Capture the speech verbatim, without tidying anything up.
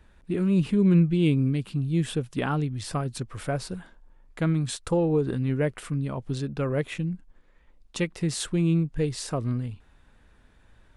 The only human being making use of the alley besides the professor, coming stalwart and erect from the opposite direction, checked his swinging pace suddenly.